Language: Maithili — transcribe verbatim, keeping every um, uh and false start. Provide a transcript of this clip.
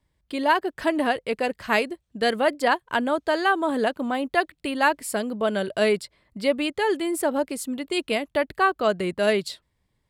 किलाक खण्डहर एकर खाधि, दरवज्जा आ नओतल्ला महलक माटिक टीलाक सङ्ग बनल अछि जे बीतल दिनसभक स्मृतिकेँ टटका कऽ दैत अछि।